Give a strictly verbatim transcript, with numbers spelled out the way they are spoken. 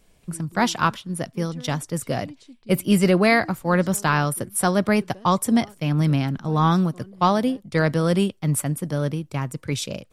some fresh options that feel just as good. It's easy to wear, affordable styles that celebrate the ultimate family man, along with the quality, durability, and sensibility dads appreciate.